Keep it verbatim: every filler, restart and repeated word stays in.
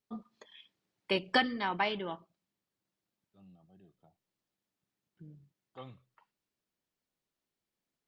Cái cân nào bay được? Cân nào bay được hả? Ừ. Cân.